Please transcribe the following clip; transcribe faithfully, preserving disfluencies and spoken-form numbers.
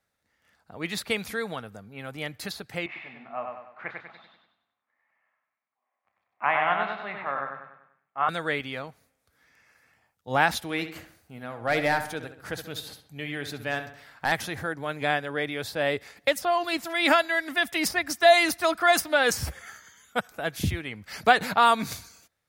Uh, we just came through one of them, you know, the anticipation of Christmas. I honestly heard on the radio last week, you know, right after the Christmas, New Year's event, I actually heard one guy on the radio say, "It's only three hundred fifty-six days till Christmas." That'd shoot him. But um,